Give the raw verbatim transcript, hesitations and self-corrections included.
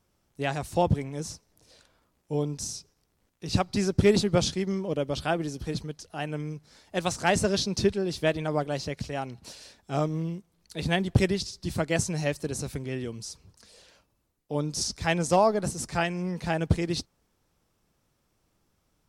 ja, hervorbringen ist. Und ich habe diese Predigt überschrieben oder überschreibe diese Predigt mit einem etwas reißerischen Titel, ich werde ihn aber gleich erklären. Ähm, ich nenne die Predigt die vergessene Hälfte des Evangeliums. Und keine Sorge, das ist kein, keine Predigt,